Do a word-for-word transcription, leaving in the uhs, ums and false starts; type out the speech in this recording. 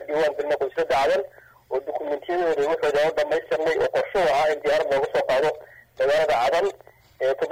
diiwaan galno qoyska Cadan oo dokumentiyada waxay dawladda meeshanay oo qorsho ah in diyaar loogu soo qaado magaalada Cadan ee